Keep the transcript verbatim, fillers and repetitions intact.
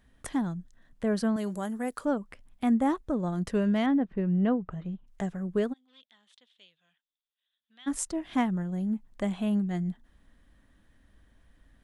town there was only one red cloak, and that belonged to a man of whom nobody ever willingly asked a favor, Master Hammerling the hangman.